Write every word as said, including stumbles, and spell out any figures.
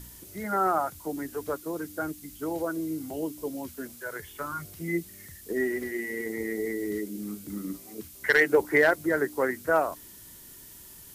Come giocatore tanti giovani molto molto interessanti, e credo che abbia le qualità